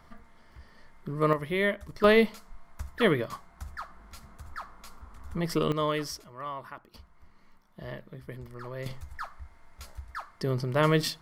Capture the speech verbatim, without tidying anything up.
We'll run over here and play. There we go. Makes a little noise and we're all happy. Uh, wait for him to run away. Doing some damage.